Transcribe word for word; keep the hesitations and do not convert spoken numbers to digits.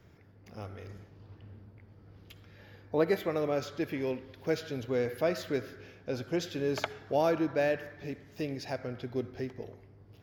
Amen. Well, I guess one of the most difficult questions we're faced with as a Christian is, why do bad pe- things happen to good people?